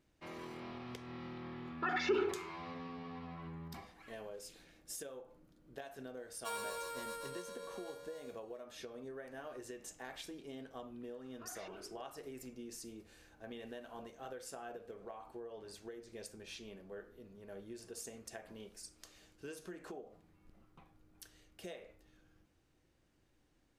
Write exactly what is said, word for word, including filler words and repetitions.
Anyways, so that's another song that's in, and this is the cool thing about what I'm showing you right now, is it's actually in a million songs, lots of A C D C. I mean, and then on the other side of the rock world is Rage Against the Machine, and we're in, you know, use the same techniques. So this is pretty cool. Okay.